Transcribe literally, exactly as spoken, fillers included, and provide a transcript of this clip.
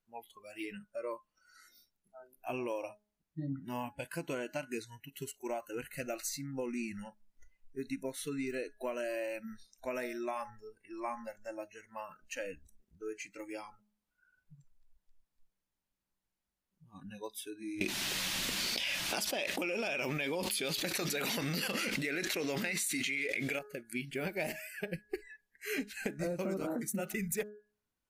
molto carina, però allora no, peccato le targhe sono tutte oscurate, perché dal simbolino io ti posso dire qual è, qual è il land, il lander della Germania, cioè dove ci troviamo. No, negozio di... Aspetta, quello là era un negozio, aspetta un secondo, di elettrodomestici e gratta e vince, ma che è? Di dove ho acquistato insieme.